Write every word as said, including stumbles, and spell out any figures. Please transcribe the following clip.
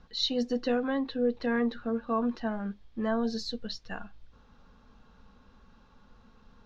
She is determined to return to her hometown, now as a superstar.